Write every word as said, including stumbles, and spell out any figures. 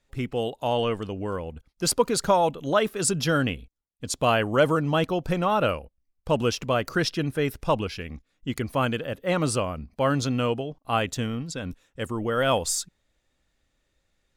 people all over the world. This book is called Life is a Journey. It's by Reverend Michael Penato, published by Christian Faith Publishing. You can find it at Amazon, Barnes and Noble, iTunes, and everywhere else.